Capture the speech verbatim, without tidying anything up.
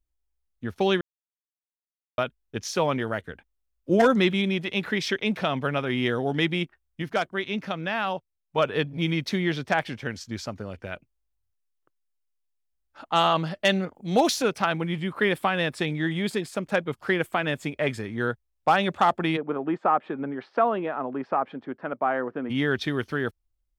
You're fully, but it's still on your record. Or maybe you need to increase your income for another year, or maybe you've got great income now, but it, you need two years of tax returns to do something like that. Um, and most of the time when you do creative financing, you're using some type of creative financing exit. You're buying a property with a lease option, and then you're selling it on a lease option to a tenant buyer within a year or two or three or